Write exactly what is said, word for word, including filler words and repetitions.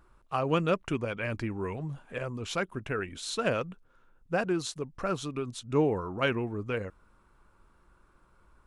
I went up to that anteroom, and the secretary said, "That is the president's door right over there."